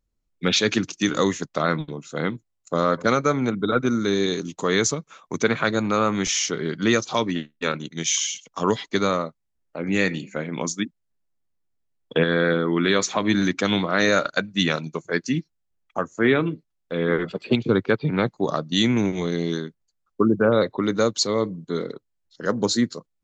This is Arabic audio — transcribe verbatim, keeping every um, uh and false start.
مشاكل كتير قوي في التعامل، فاهم؟ فكندا من البلاد اللي الكويسة. وتاني حاجة ان انا مش ليا اصحابي، يعني مش هروح كده عمياني، فاهم قصدي؟ آه، وليا اصحابي اللي كانوا معايا قدي، يعني دفعتي حرفيا، آه، فاتحين شركات هناك وقاعدين، وكل ده كل ده بسبب آه، حاجات بسيطة.